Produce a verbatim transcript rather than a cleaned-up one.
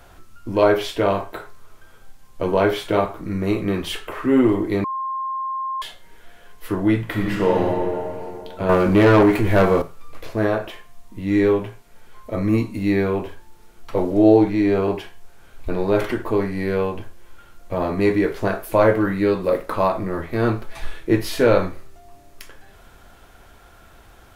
livestock, a livestock maintenance crew in for weed control. Uh, now we can have a plant yield, a meat yield, a wool yield, an electrical yield, uh, maybe a plant fiber yield like cotton or hemp. It's um,